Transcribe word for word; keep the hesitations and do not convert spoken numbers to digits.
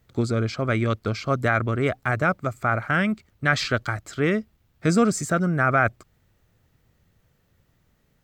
گزارش‌ها و یادداشت‌ها درباره ادب و فرهنگ، نشر قطره، هزار و سیصد و نود